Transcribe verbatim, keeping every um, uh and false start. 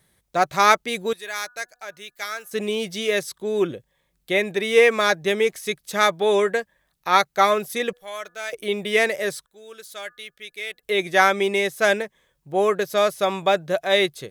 तथापि गुजरातक अधिकांश निजी स्कूल, केन्द्रीय माध्यमिक शिक्षा बोर्ड आ council for the Indian school certificate examination बोर्डसँ सम्बद्ध अछि।